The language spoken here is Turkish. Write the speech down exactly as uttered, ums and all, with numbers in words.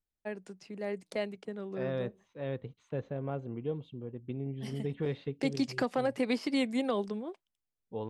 Arada tüyler diken diken oluyordu. Evet, evet hiç de sevmezdim biliyor musun? Böyle benim yüzümdeki böyle şekli Peki bir hiç kafana değişim tebeşir yediğin oldu mu?